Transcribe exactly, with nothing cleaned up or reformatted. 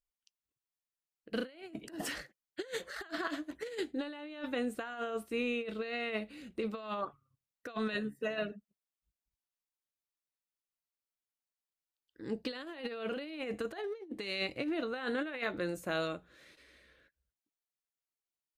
Re, no lo había pensado, sí, re, tipo, convencer. Claro, re, totalmente, es verdad, no lo había pensado.